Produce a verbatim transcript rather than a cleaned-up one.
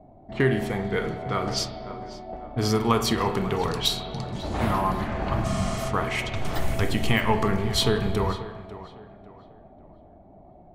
security thing that does is it lets you open doors. You know, I'm, I'm refreshed. Like, you can't open certain doors.